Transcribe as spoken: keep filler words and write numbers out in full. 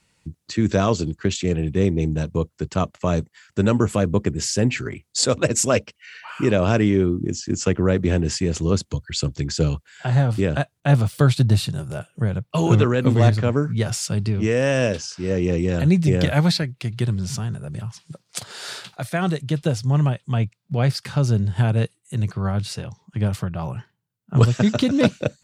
two thousand, Christianity Today named that book the top five, the number five book of the century. So that's like, wow. you know, how do you, it's it's like right behind a C S Lewis book or something. So I have, yeah. I, I have a first edition of that. Read up, oh, over, the red and black cover? Yes, I do. Yes. Yeah, yeah, yeah. I need to yeah. get, I wish I could get him to sign it. That'd be awesome. But I found it. Get this. One of my, my wife's cousin had it in a garage sale. I got it for a dollar. I was like, are you kidding me?